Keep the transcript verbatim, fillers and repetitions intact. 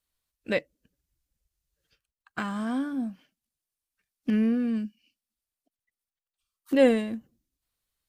네. 아. 음. 네.